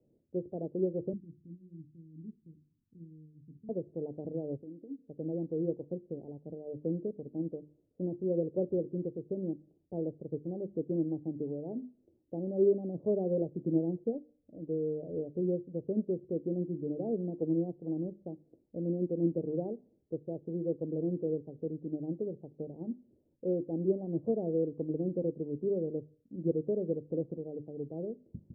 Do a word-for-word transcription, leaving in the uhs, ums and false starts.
pues para aquellos docentes que no hayan visto eh, afectados por la carrera docente, o sea, que no hayan podido acogerse a la carrera docente, por tanto, es una ayuda del cuarto y del quinto sexenio para los profesionales que tienen más antigüedad. También ha habido una mejora de las itinerancias de, de aquellos docentes que tienen que itinerar en una comunidad como la nuestra, eminentemente rural, pues se ha subido el complemento del factor itinerante, del factor A. Eh, también la mejora del complemento retributivo de los directores de los colegios rurales agrupados.